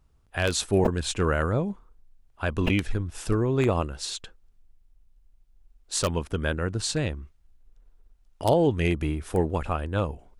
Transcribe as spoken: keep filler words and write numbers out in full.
As for Mister Arrow, I believe him thoroughly honest. Some of the men are the same. All may be, for what I know.